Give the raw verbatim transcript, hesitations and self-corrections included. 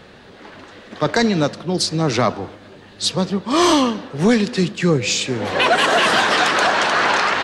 Пока не наткнулся на жабу. Смотрю, а, вылитая теща.